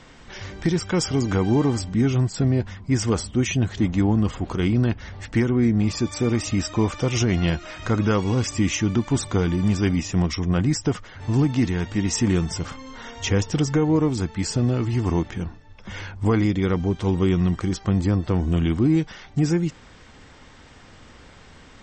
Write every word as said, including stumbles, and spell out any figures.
Пересказ разговоров с беженцами из восточных регионов Украины в первые месяцы российского вторжения, когда власти еще допускали независимых журналистов в лагеря переселенцев. Часть разговоров записана в Европе. Валерий работал военным корреспондентом в нулевые, независимо